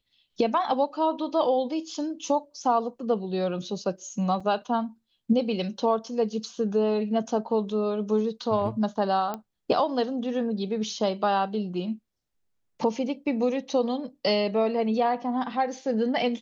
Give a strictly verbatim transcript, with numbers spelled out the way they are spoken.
Ya ben avokadoda olduğu için çok sağlıklı da buluyorum sos açısından. Zaten ne bileyim tortilla cipsidir, yine tacodur, Hı burrito hı. mesela. Ya onların dürümü gibi bir şey bayağı bildiğin. Pofidik bir burritonun e, böyle hani yerken her her ısırdığında en